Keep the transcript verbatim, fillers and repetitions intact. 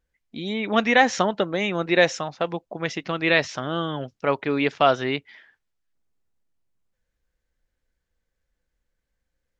E uma direção também, uma direção, sabe? Eu comecei a ter uma direção para o que eu ia fazer.